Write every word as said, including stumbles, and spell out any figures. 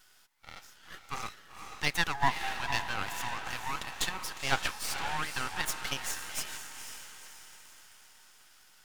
But they did a lot more with it than I thought they would. In terms of the actual story, there are bits and pieces